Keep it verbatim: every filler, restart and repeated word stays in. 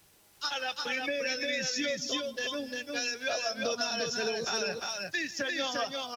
a la primera división donde nunca debió abandonarse el lugar. Sí, señor.